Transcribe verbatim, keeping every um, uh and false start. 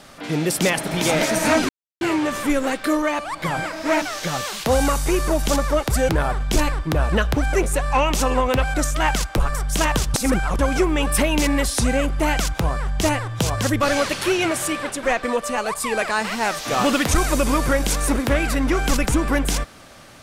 in this masterpiece. I feel like a rap god, rap god. All my people from the front to the back nod. Now who thinks their arms are long enough to slap box, slap Jimmy? Although you maintaining this shit ain't that hard, that hard. Everybody want the key and the secret to rap immortality like I have got. Will there be truth for the blueprints? Simply rage and youthful exuberance.